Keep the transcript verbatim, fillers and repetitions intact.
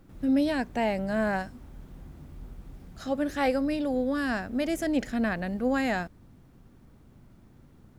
มันไม่อยากแต่งอ่ะเขาเป็นใครก็ไม่รู้อ่ะไม่ได้สนิทขนาดนั้นด้วยอ่ะ